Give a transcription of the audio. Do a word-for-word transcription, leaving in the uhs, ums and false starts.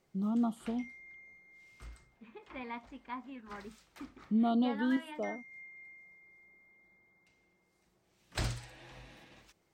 No, no sé. De las chicas Gilmore. No, no he visto.